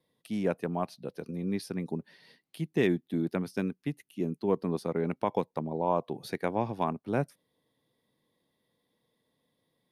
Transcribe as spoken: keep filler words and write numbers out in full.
Kiat ja Mazdat, niin niissä niin kuin kiteytyy tämmöisten pitkien tuotantosarjojen pakottama laatu sekä vahvaan platformiin